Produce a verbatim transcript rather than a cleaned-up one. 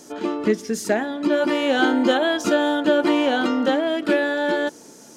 It's the sound of the under, sound of the underground.